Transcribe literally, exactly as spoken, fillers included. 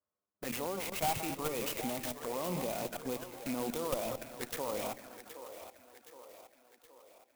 The George Chaffee Bridge connects Karonga with Mildura, Victoria.